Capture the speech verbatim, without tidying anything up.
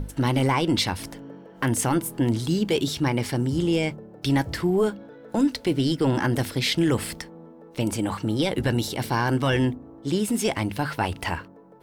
meine Leidenschaft. Ansonsten liebe ich meine Familie, die Natur und Bewegung an der frischen Luft. Wenn Sie noch mehr über mich erfahren wollen, lesen Sie einfach weiter.